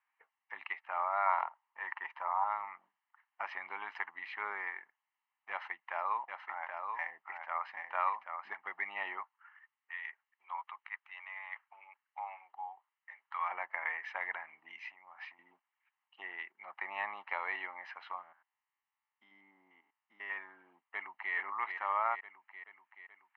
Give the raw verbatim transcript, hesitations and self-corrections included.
el que estaba, el que estaban haciéndole el servicio de, de afeitado, de afeitado, eh, que estaba sentado, estaba, después venía yo, eh, noto que tiene un hongo en toda la cabeza grandísimo, así, que no tenía ni cabello en esa zona. Y, y el peluquero lo estaba, peluquero, peluquero,